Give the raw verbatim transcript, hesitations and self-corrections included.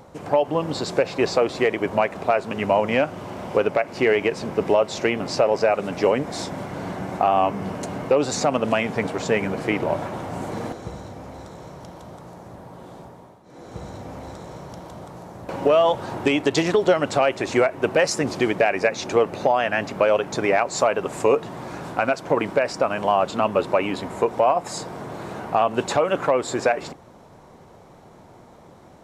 Problems, especially associated with mycoplasma pneumonia, where the bacteria gets into the bloodstream and settles out in the joints. Um, those are some of the main things we're seeing in the feedlot. Well, the, the digital dermatitis, you, the best thing to do with that is actually to apply an antibiotic to the outside of the foot, and that's probably best done in large numbers by using foot baths. Um, the toner necrosis actually